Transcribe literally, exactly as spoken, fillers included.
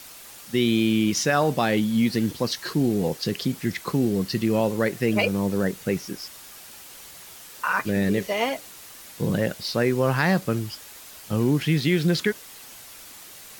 the cell by using plus cool to keep your cool, to do all the right things okay. in all the right places. I can and do if, that. Let's see what happens. Oh, she's using a screw.